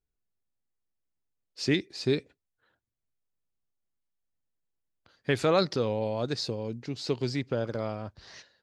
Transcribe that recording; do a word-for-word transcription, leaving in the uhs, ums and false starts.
Sì, sì. E fra l'altro adesso, giusto così per,